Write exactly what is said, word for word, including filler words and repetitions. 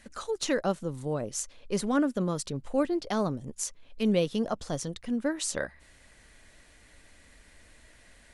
The culture of the voice is one of the most important elements in making a pleasant converser.